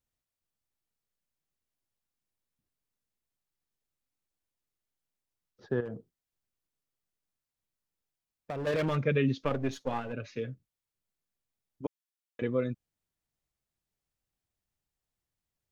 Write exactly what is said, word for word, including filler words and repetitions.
Sì. Parleremo anche degli sport di squadra, sì. Volentieri, volentieri.